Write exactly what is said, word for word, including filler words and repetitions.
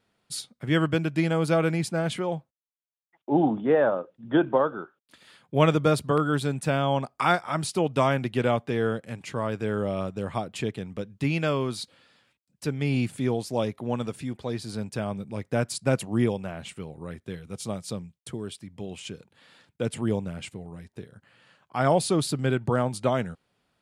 Have you ever been to Dino's out in East Nashville? Ooh, yeah. Good burger. One of the best burgers in town. I, I'm still dying to get out there and try their uh, their hot chicken. But Dino's, to me, feels like one of the few places in town that, like, that's that's real Nashville right there. That's not some touristy bullshit. That's real Nashville right there. I also submitted Brown's Diner.